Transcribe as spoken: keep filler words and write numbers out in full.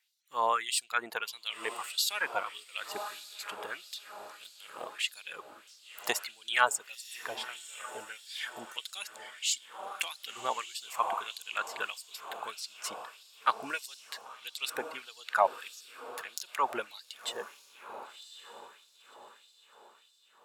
E și un caz interesant al unei profesoare care a avut relație cu un student și care testimoniază, ca să zic așa, în, în podcast și toată lumea vorbește de faptul că toate relațiile au fost consimțite. Acum le văd, retrospectiv le văd ca extrem de problematice.